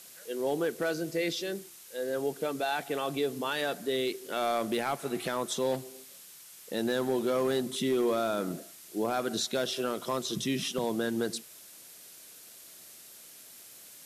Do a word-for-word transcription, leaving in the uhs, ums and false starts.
enrollment presentation, and then we'll come back and I'll give my update uh, on behalf of the council, and then we'll go into, um, we'll have a discussion on constitutional amendments.